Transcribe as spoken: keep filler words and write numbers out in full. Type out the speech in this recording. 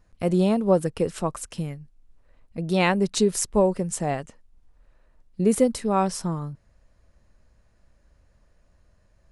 At the end was the Kit Fox King. Again the chief spoke and said, "Listen to our song."